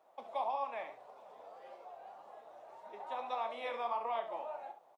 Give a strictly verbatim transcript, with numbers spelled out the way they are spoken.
¡Cojones! ¡Echando la mierda a Marruecos!